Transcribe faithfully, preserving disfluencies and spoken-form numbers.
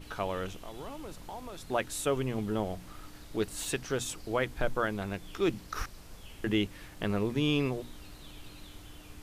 colors. Aroma is almost like Sauvignon Blanc with citrus, white pepper, and then a good acidity and a lean